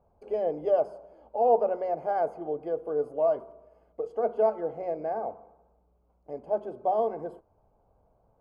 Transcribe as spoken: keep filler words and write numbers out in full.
skin. Yes, all that a man has he will give for his life. But stretch out your hand now and touch his bone and his